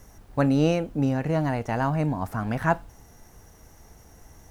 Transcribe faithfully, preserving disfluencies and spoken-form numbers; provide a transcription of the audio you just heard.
วันนี้มีเรื่องอะไรจะเล่าให้หมอฟังไหมครับ